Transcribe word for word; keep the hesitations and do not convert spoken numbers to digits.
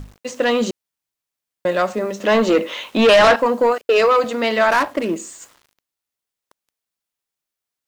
estrangeiro. Melhor filme estrangeiro. E ela concorreu ao de melhor atriz.